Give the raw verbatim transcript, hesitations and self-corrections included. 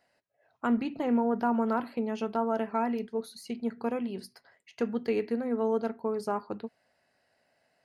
Амбітна й молода монархиня жадала регалій двох сусідніх королівств, щоб бути єдиною володаркою заходу.